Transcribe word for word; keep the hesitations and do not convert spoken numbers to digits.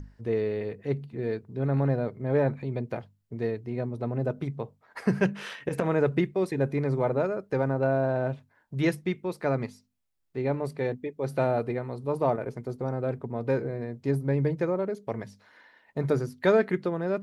de, eh, de una moneda, me voy a inventar, de, digamos, la moneda Pipo. Esta moneda Pipo, si la tienes guardada, te van a dar diez pipos cada mes. Digamos que el pipo está, digamos, dos dólares, entonces te van a dar como de, eh, diez, veinte dólares por mes. Entonces, cada criptomoneda